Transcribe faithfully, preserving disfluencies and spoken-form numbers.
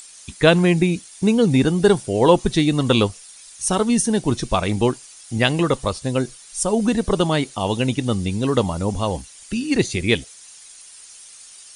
വിൽക്കാൻ വേണ്ടി നിങ്ങൾ നിരന്തരം ഫോളോ അപ്പ് ചെയ്യുന്നുണ്ടല്ലോ. സർവീസിനെക്കുറിച്ച് പറയുമ്പോൾ ഞങ്ങളുടെ പ്രശ്നങ്ങൾ സൗകര്യപ്രദമായി അവഗണിക്കുന്ന നിങ്ങളുടെ മനോഭാവം തീരെ ശരിയല്ല.